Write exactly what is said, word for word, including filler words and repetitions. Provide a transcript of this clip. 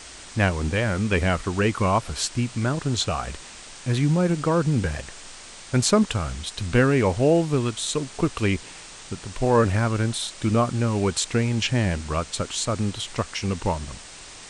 Now and then they have to rake off a steep mountainside, as you might a garden bed, and sometimes to bury a whole village so quickly that the poor inhabitants do not know what strange hand brought such sudden destruction upon them.